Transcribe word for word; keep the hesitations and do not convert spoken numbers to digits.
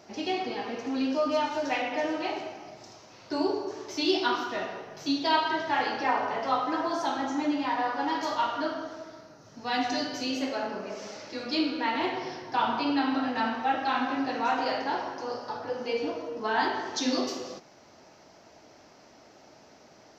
ठीक है, तो यहाँ पे थ्रू लिखोगे, आप लोग राइट करोगे टू थ्री आफ्टर, थ्री का आफ्टर क्या होता है, तो आप लोग को समझ में नहीं आ रहा होगा ना, तो आप लोग वन टू थ्री से पढ़ोगे, क्योंकि मैंने काउंटिंग नंबर नंबर काउंटिंग करवा दिया था, तो आप लोग देख लो वन टू